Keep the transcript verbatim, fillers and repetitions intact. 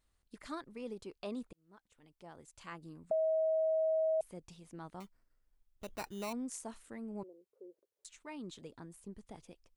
You can't really do anything much when a girl is tagging r***, he said to his mother. But that long-suffering woman proved strangely unsympathetic.